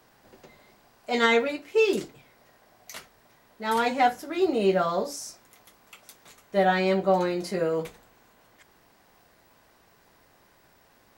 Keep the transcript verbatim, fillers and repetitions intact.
And I repeat. Now I have three needles that I am going to